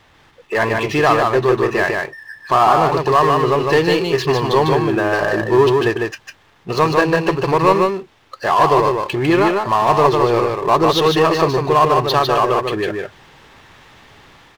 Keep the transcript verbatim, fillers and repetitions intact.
يعني كتير على الجدول بتاعي. فانا كنت بعمل نظام تاني اسمه نظام البرو سبليت. النظام ده ان انت بتمرن عضله كبيره مع عضله صغيره، العضله الصغيره دي اصلا بتكون عضله مساعده للعضله الكبيره.